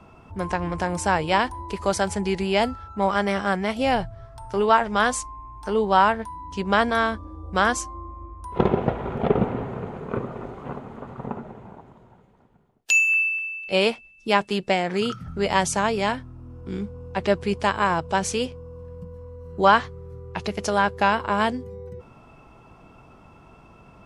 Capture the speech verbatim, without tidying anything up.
Mentang-mentang saya di kosan sendirian mau aneh-aneh ya. Keluar, Mas. Keluar. Gimana, Mas? Eh, Yati Peri, W A saya. Hmm, ada berita apa sih? Wah, ada kecelakaan.